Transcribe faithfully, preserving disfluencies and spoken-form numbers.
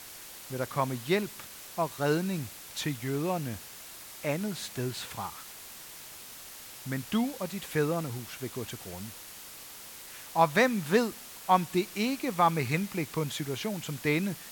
vil der komme hjælp og redning til jøderne andet steds fra. Men du og dit fædrenehus vil gå til grunde. Og hvem ved, om det ikke var med henblik på en situation som denne,